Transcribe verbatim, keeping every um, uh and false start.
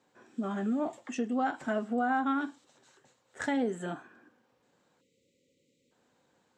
Normalement, je dois avoir treize.